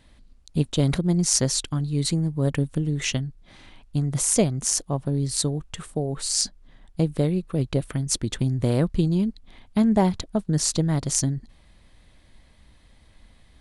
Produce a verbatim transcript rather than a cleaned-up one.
If gentlemen insist on using the word revolution in the sense of a resort to force, a very great difference between their opinion and that of Mister Madison.